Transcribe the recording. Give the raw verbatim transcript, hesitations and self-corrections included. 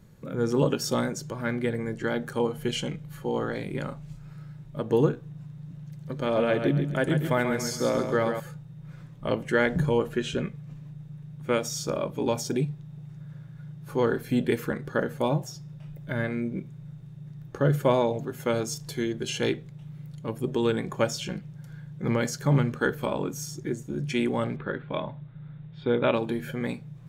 There's a lot of science behind getting the drag coefficient for a uh, a bullet, but I did I did find this uh, graph of drag coefficient versus uh, velocity for a few different profiles, and profile refers to the shape of the bullet in question. And the most common profile is is the G one profile, so that'll do for me.